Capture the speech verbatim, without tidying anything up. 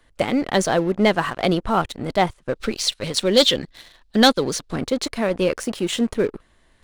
Then, as I would never have any part in the death of a priest for his religion, another was appointed to carry the execution through.